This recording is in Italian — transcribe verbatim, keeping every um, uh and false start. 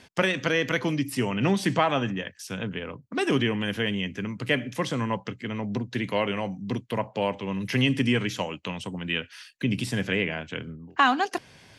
pre, pre, precondizione, non si parla degli ex, è vero. A me devo dire non me ne frega niente, non, perché forse non ho, perché non ho brutti ricordi, non ho brutto rapporto, non c'è niente di irrisolto, non so come dire. Quindi chi se ne frega. Cioè... Ah, un'altra